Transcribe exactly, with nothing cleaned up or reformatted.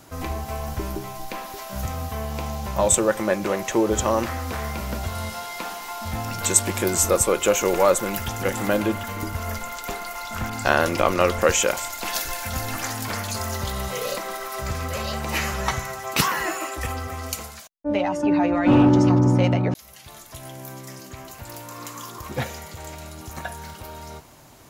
I also recommend doing two at a time, just because that's what Joshua Wiseman recommended, and I'm not a pro chef. They ask you how you are, you just have to say that you're